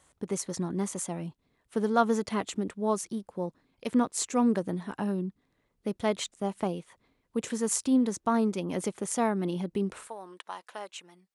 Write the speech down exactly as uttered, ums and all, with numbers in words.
But this was not necessary, for the lover's attachment was equal, if not stronger than her own. They pledged their faith, which was esteemed as binding as if the ceremony had been performed by a clergyman.